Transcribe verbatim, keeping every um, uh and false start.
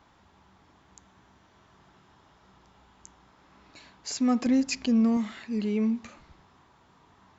смотреть кино лимб